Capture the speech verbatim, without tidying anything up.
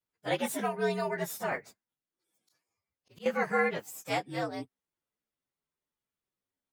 but I guess I don't really know where to start. Have you ever heard of Step Milton?